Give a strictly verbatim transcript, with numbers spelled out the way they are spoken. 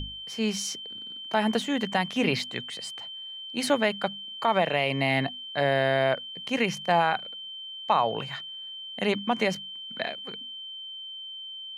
siis, tai häntä syytetään kiristyksestä. Isoveikka kavereineen öö, kiristää Paulia. Eli Matias,